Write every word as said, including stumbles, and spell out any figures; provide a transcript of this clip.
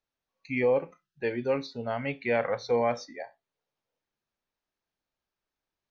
York debido al tsunami que arrasó Asia.